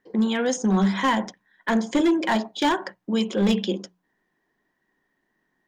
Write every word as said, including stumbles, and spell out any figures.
near a small head and filling a jug with liquid.